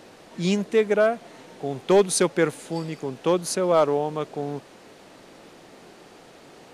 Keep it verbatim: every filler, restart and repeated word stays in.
íntegra, com todo o seu perfume, com todo o seu aroma, com